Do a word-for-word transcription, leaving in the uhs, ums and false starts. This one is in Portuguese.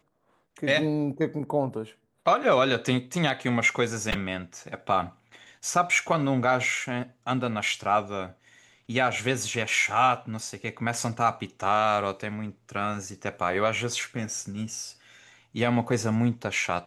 que é que É, me, que é que me contas? olha, olha, tem- tinha aqui umas coisas em mente. Epá, sabes quando um gajo eh, anda na estrada e às vezes é chato, não sei o quê, começam-te a apitar ou tem muito trânsito. Epá, eu às vezes penso nisso e é uma coisa muito chata.